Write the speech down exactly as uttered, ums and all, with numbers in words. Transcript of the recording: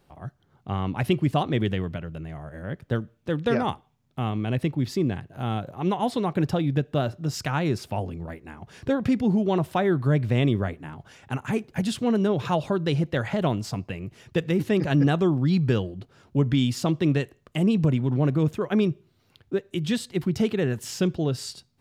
are. Um, I think we thought maybe they were better than they are, Eric. They're they're they're yeah. not. Um, and I think we've seen that. Uh, I'm not, also not going to tell you that the, the sky is falling right now. There are people who want to fire Greg Vanney right now. And I, I just want to know how hard they hit their head on something that they think another rebuild would be something that anybody would want to go through. I mean, it just, if we take it at its simplest